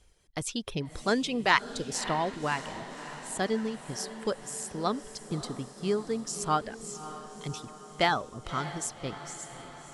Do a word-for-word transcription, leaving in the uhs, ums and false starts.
As he came plunging back to the stalled wagon, suddenly his foot slumped into the yielding sawdust, and he fell upon his face.